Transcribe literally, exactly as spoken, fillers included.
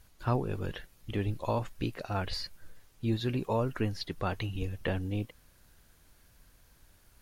However, during off-peak hours, usually all trains departing here terminate.